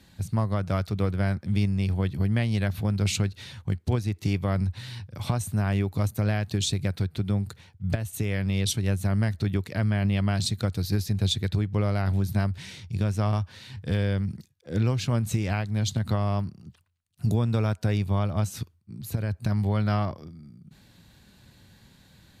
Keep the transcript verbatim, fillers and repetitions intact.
ezt magaddal tudod vinni, hogy, hogy mennyire fontos, hogy, hogy pozitívan használjuk azt a lehetőséget, hogy tudunk beszélni, és hogy ezzel meg tudjuk emelni a másikat, az őszinteséget újból aláhúznám. Igaz, a ö, Losonczy Ágnesnek a gondolataival azt szerettem volna